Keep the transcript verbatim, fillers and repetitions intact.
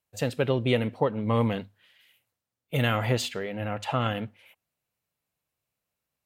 sense, but it'll be an important moment in our history and in our time.